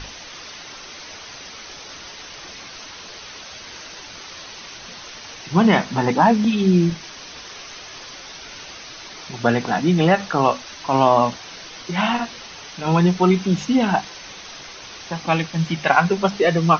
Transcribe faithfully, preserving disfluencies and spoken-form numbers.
Cuman ya balik lagi. Balik lagi ngeliat kalau kalau ya namanya politisi ya setiap kali pencitraan tuh pasti ada mak